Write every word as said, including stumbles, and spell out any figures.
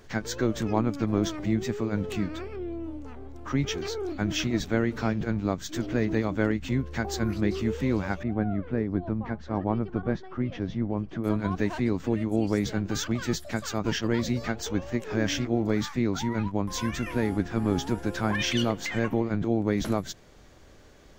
Cats go to one of the most beautiful and cute creatures, and she is very kind and loves to play. They are very cute cats and make you feel happy when you play with them. Cats are one of the best creatures you want to own, and they feel for you always, and the sweetest cats are the Shirazi cats with thick hair. She always feels you and wants you to play with her most of the time. She loves hairball and always loves